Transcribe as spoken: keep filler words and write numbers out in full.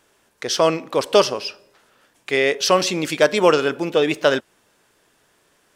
que son costosos, que son significativos desde el punto de vista del